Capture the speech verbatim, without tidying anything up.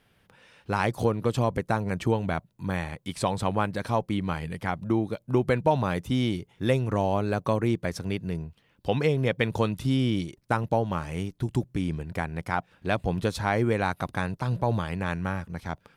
หลายคนก็ชอบไปตั้งกันช่วงแบบแหมอีก สองสาม วันจะเข้าปีใหม่นะครับดูดูเป็นเป้าหมายที่เร่งร้อนแล้วก็รีบไปสักนิดนึงผมเองเนี่ยเป็นคนที่ตั้งเป้าหมายทุกๆปีเหมือนกันนะครับแล้วผมจะใช้เวลากับการตั้งเป้าหมายนานมากนะครับ